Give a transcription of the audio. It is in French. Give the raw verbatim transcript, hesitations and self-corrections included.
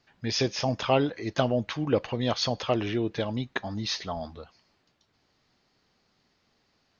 Mais cette centrale est avant tout la première centrale géothermique en Islande.